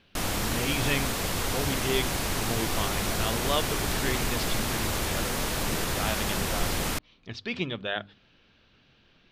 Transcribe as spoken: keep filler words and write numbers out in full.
Amazing what we dig and what we find. And I love that we're creating this community together and diving into that. And speaking of that,